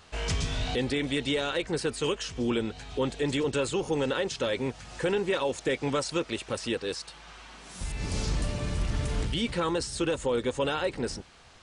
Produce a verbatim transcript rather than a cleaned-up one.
Indem wir die Ereignisse zurückspulen und in die Untersuchungen einsteigen, können wir aufdecken, was wirklich passiert ist. Wie kam es zu der Folge von Ereignissen?